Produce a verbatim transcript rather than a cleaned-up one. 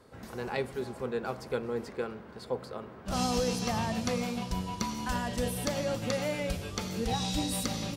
An den Einflüssen von den achtzigern, neunzigern des Rocks an.